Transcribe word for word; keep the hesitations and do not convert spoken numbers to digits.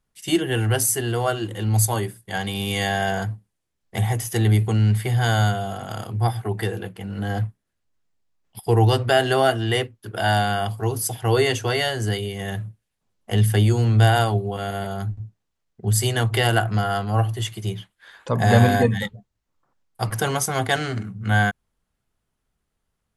كتير غير بس اللي هو المصايف يعني، آه، الحتة اللي بيكون فيها بحر وكده، لكن آه، خروجات بقى اللي هو اللي هي بتبقى خروجات صحراوية شوية زي آه، الفيوم بقى و... وسينا وكده، لا ما ما روحتش كتير. طب جميل آه، جدا. اكتر مثلا مكان